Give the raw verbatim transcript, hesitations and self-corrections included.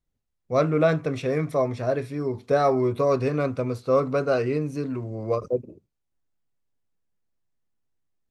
وقال له لا انت مش هينفع ومش عارف ايه وبتاع، وتقعد هنا انت مستواك بدأ ينزل و...